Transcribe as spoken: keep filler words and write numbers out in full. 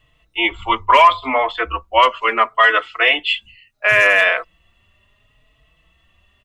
e foi próximo ao Cedropop, foi na parte da frente. É,